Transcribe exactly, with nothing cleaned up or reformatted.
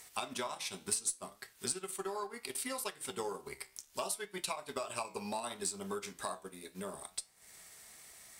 I'm Josh, and this is Thunk. Is it a Fedora week? It feels like a Fedora week. Last week we talked about how the mind is an emergent property of neurons.